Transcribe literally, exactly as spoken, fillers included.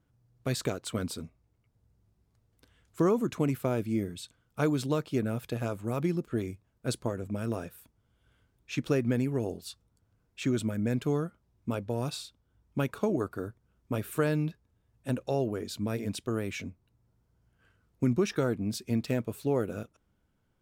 by Scott Swenson. For over twenty-five years, I was lucky enough to have Robbie Lepre as part of my life. She played many roles. She was my mentor, my boss, my coworker, my friend, and always my inspiration. When Busch Gardens in Tampa, Florida,